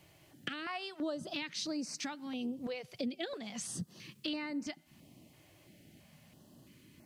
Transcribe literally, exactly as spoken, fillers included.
I was actually struggling with an illness, and